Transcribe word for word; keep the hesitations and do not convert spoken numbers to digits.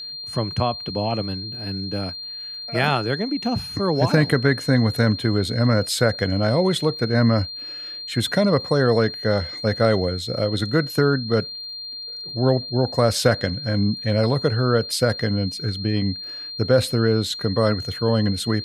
from top to bottom. And, and uh, yeah, they're going to be tough for a while. I think a big thing with them, too, is Emma at second. And I always looked at Emma. She was kind of a player like uh, like I was. I was a good third, but world world class second. And and I look at her at second as, as being the best there is, combined with the throwing and the sweep.